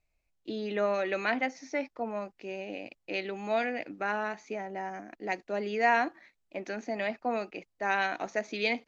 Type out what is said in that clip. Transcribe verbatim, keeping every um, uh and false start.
Y lo, lo más gracioso es como que el humor va hacia la, la actualidad, entonces no es como que está, o sea, si bien